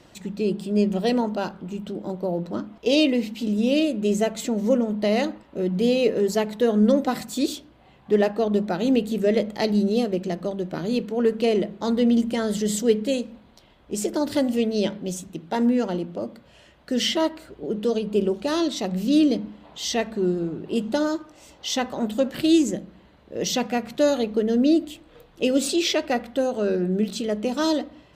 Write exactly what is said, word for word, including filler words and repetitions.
discuté, qui n'est vraiment pas du tout encore au point, et le pilier des actions volontaires euh, des euh, acteurs non partis de l'accord de Paris, mais qui veulent être alignés avec l'accord de Paris, et pour lequel, en deux mille quinze, je souhaitais, et c'est en train de venir, mais ce n'était pas mûr à l'époque, que chaque autorité locale, chaque ville, chaque euh, État, chaque entreprise, euh, chaque acteur économique, et aussi chaque acteur euh, multilatéral,